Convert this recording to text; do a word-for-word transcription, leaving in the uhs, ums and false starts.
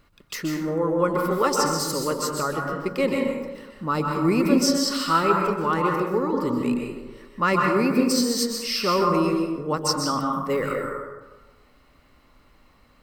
Two more wonderful lessons, so let's start at the beginning. My grievances hide the light of the world in me. My grievances show me what's not there.